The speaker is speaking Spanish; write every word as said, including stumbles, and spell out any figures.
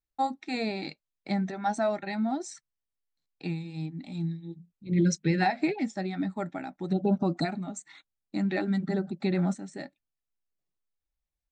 Como que entre más ahorremos en, en, en el hospedaje, estaría mejor para poder enfocarnos en realmente lo que queremos hacer.